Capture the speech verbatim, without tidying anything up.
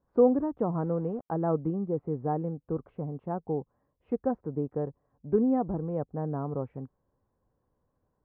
سونگرا چوہانوں نے علاؤالدین جیسے ظالم ترک شہنشاہ کو شکست دے کر دنیا بھر میں اپنا نام روشن کیا۔